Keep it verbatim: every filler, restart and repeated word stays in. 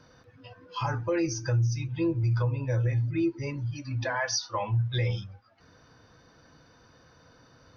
Harper is considering becoming a referee when he retires from playing.